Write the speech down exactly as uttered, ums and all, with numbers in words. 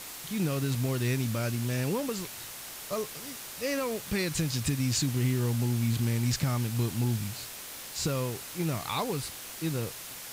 You know this more than anybody, man. When was uh, they don't pay attention to these superhero movies, man, these comic book movies. So, you know, I was in a